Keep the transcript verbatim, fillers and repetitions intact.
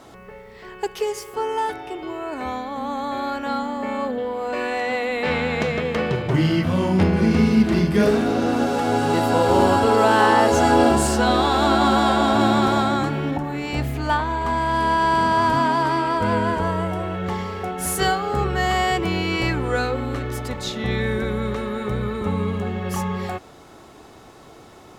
A kiss for luck and we're on our way. We've only begun. Before the rising sun we fly. So many roads to choose.